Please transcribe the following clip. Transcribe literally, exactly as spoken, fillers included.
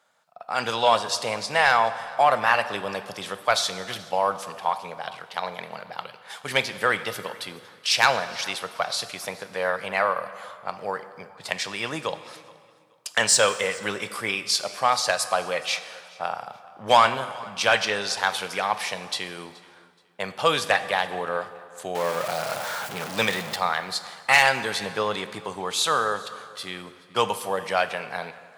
Under the law as it stands now, automatically when they put these requests in, you're just barred from talking about it or telling anyone about it, which makes it very difficult to challenge these requests if you think that they're in error um, or potentially illegal. And so it really it creates a process by which, uh, one, judges have sort of the option to impose that gag order for uh, you know, limited times, and there's an ability of people who are served to go before a judge and, and